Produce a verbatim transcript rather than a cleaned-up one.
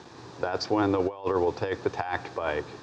That's when the welder will take the tacked bike